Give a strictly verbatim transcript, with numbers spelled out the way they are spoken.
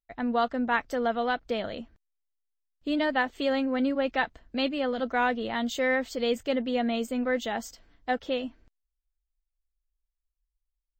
and welcome back to Level Up Daily. You know that feeling when you wake up, maybe a little groggy, unsure if today's gonna be amazing or just okay.